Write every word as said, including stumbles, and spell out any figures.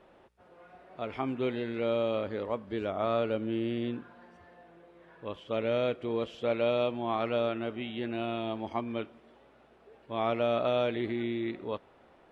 الحمد لله رب العالمين، والصلاة والسلام على نبينا محمد وعلى آله وصحبه